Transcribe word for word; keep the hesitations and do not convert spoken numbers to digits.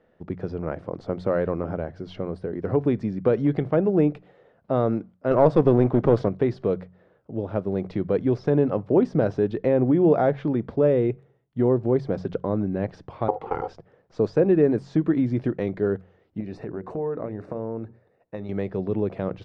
because of an iPhone. So I'm sorry, I don't know how to access show notes there either. Hopefully it's easy, but you can find the link, um, and also the link we post on Facebook we'll have the link to, but you'll send in a voice message and we will actually play your voice message on the next podcast. So send it in. It's super easy through Anchor. You just hit record on your phone and you make a little account. Just